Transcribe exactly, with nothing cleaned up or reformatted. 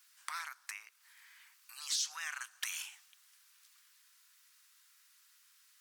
parte ni suerte.